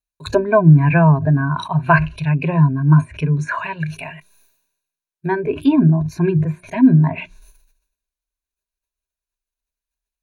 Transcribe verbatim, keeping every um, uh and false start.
och de långa raderna av vackra gröna maskrosskälkar. Men det är något som inte stämmer.